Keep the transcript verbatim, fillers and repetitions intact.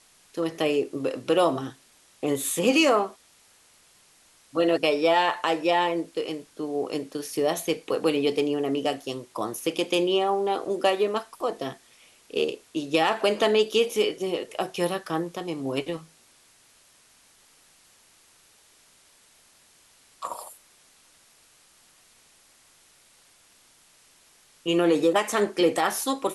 Tú me estás ahí, b- broma. ¿En serio? Bueno, que allá, allá en tu, en tu, en tu ciudad se puede. Bueno, yo tenía una amiga aquí en Conce que tenía una, un gallo de mascota. Eh, y ya, cuéntame qué, se- de- a qué hora canta, me muero. Y no le llega chancletazo, por